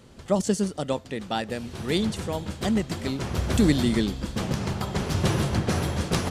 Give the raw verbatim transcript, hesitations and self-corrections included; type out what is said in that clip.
Processes adopted by them range from unethical to illegal.